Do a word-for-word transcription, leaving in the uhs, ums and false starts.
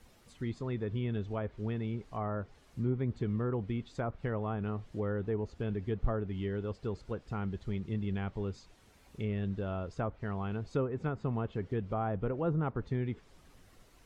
recently that he and his wife Winnie are moving to Myrtle Beach, South Carolina, where they will spend a good part of the year. They'll still split time between Indianapolis and uh, South Carolina. So it's not so much a goodbye, but it was an opportunity